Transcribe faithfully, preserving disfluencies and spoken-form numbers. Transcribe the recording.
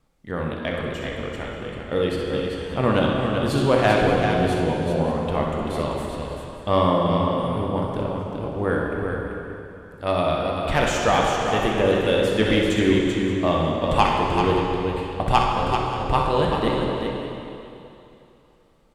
your own echo chamber, or at least, at least, I don't know. I don't know. This is what happened. What happens to a moron talk to himself. Um, I want the, the word, word. Uh, catastrophic. I think that that's they're being too, too, um, apocalyptic. Apocalyptic. Apocalyptic.